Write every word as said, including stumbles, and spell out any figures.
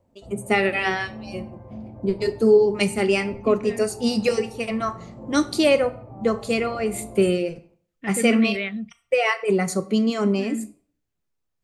Instagram, en YouTube, me salían cortitos y yo dije, no, no quiero, yo quiero este, Hacerme una hacerme idea. idea de las opiniones